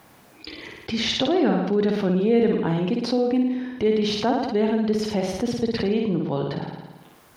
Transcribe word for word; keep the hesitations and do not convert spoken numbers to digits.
Die Steuer wurde von jedem eingezogen, der die Stadt während des Festes betreten wollte.